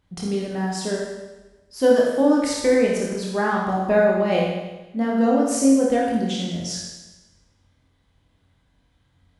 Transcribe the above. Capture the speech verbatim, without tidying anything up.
to meet a master, so that full experience of this realm thou bear away. Now go and see what their condition is.